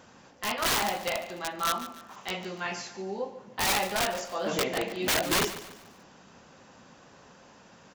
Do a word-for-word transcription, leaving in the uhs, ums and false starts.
I know I have debt to my mom and to my school. I, I don't have a scholarship okay, like you do.